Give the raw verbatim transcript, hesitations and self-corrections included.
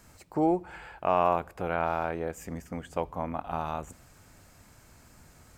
ktorá je, si myslím, už celkom a